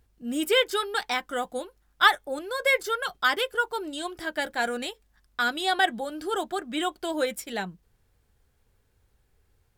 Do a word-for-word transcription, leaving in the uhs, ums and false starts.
নিজের জন্য একরকম আর অন্যদের জন্য আরেক রকম নিয়ম থাকার কারণে আমি আমার বন্ধুর ওপর বিরক্ত হয়েছিলাম।